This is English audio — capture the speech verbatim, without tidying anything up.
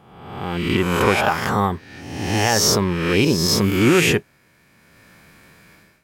on eden push dot com. It has some ratings, some viewership.